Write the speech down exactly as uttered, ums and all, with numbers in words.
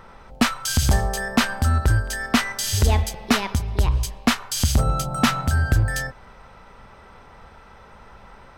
Yep, yep, yep.